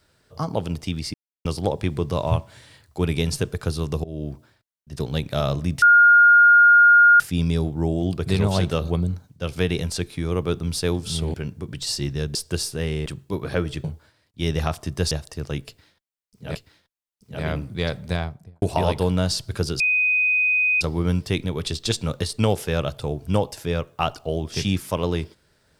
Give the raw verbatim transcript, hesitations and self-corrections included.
I'm loving the T V series. There's a lot of people that are going against it because of the whole, they don't like a lead female role because they don't like they're, women. They're very insecure about themselves. So, yeah. What would you say there? This, this uh, how would you? Yeah, they have to. They have to like, like yeah, I mean, yeah, yeah, yeah. Go hard like, on this because it's a woman taking it, which is just not. It's not fair at all. Not fair at all. She thoroughly